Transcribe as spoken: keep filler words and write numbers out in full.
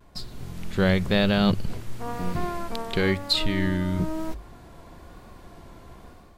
Drag that out. Go to